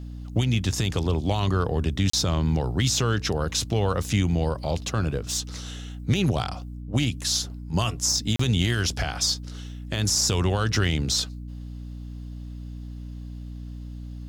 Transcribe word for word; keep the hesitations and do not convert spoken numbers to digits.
we need to think a little longer or to do some more research or explore a few more alternatives. Meanwhile, weeks, months, even years pass, and so do our dreams.